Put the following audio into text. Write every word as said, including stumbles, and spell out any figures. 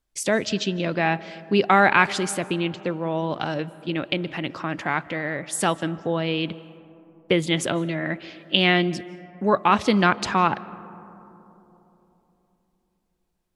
start teaching yoga, we are actually stepping into the role of, you know, independent contractor, self-employed business owner, and we're often not taught